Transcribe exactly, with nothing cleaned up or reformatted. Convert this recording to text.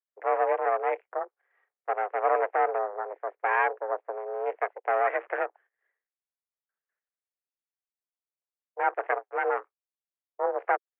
del gobierno de México, donde seguro estaban los manifestantes, los feministas y todo esto. No, pues hermano, un gusto.